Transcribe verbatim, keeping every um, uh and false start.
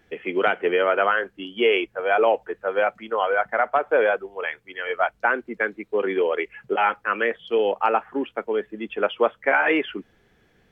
e figurati, aveva davanti Yates, aveva Lopez, aveva Pinot, aveva Carapaz e aveva Dumoulin, quindi aveva tanti tanti corridori. La, ha messo alla frusta, come si dice, la sua Sky sul